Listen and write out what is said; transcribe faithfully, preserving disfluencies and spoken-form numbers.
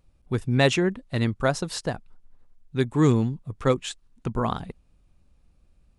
With measured and impressive step, the groom approached the bride.